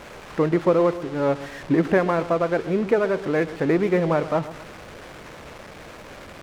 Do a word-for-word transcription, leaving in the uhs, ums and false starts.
Twenty four hour lift है हमारे पास। अगर इनके अगर लाइट चले भी गए हमारे पास